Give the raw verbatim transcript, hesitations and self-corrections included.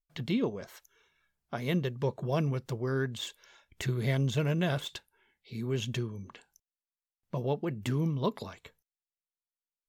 to deal with. I ended book one with the words, "Two hens in a nest." He was doomed. But what would doom look like?